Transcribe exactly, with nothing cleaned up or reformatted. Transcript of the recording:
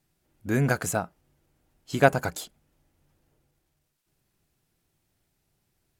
文学座日が高き。